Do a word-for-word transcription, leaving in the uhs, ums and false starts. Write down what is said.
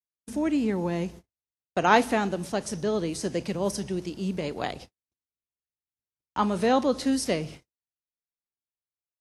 forty-year way, but I found them flexibility so they could also do it the eBay way. I'm available Tuesday.